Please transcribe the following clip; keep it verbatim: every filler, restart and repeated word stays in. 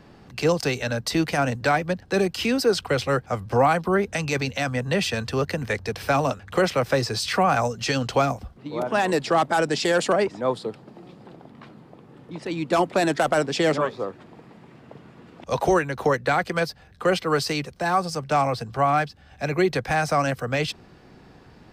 guilty in a two-count indictment that accuses Chrysler of bribery and giving ammunition to a convicted felon. Chrysler faces trial June twelfth. Do you plan to drop out of the sheriff's race? No, sir. You say you don't plan to drop out of the sheriff's race? No, sir. According to court documents, Chrysler received thousands of dollars in bribes and agreed to pass on information